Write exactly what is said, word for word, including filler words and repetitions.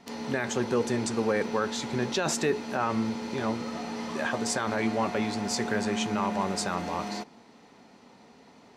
naturally built into the way it works. You can adjust it, um, you know, how the sound how you want by using the synchronization knob on the sound box.